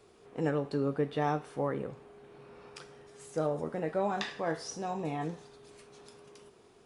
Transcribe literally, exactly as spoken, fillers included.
and it'll do a good job for you. So we're going to go on to our snowman.